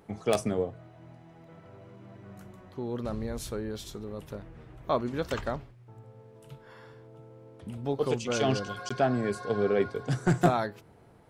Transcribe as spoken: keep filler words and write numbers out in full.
Chlasnęło. Kurna, mięso i jeszcze dwa te. O, biblioteka. Book po co ci książki? Czytanie jest overrated. Tak.